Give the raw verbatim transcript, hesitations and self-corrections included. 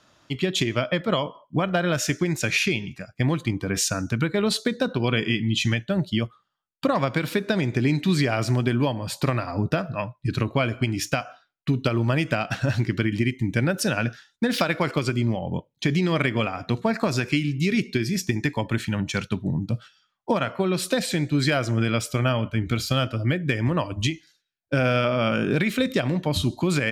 mi piaceva è però guardare la sequenza scenica, che è molto interessante, perché lo spettatore, e mi ci metto anch'io, prova perfettamente l'entusiasmo dell'uomo astronauta, no? Dietro il quale quindi sta tutta l'umanità, anche per il diritto internazionale, nel fare qualcosa di nuovo, cioè di non regolato, qualcosa che il diritto esistente copre fino a un certo punto. Ora, con lo stesso entusiasmo dell'astronauta impersonato da Matt Damon, oggi eh, riflettiamo un po' su cos'è